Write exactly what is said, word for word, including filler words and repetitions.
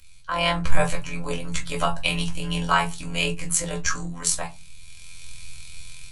I am perfectly willing to give up anything in life you may consider true respect.